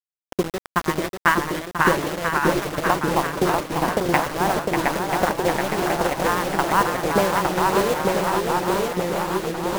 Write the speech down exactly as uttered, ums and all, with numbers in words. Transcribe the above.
นะคะนะคะนะคะต้องขอบคุณเราเป็นแบบว่าอยากจะอยากจะอยากจะทำได้แต่ว่าในวันนี้ในวันนี้ในวันนี้